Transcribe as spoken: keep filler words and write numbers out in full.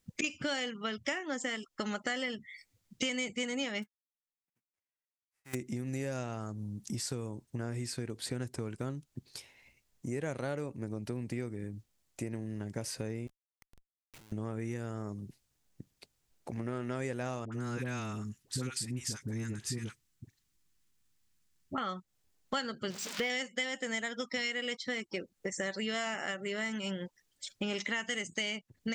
pico del volcán, o sea, el, como tal, el, tiene, tiene nieve. Eh, Y un día mm, hizo, una vez hizo erupción este volcán y era raro, me contó un tío que tiene una casa ahí, no había, como no, no había lava, nada, era solo cenizas caían del cielo. Wow. Bueno, pues debe, debe tener algo que ver el hecho de que pues arriba, arriba en, en, en el cráter esté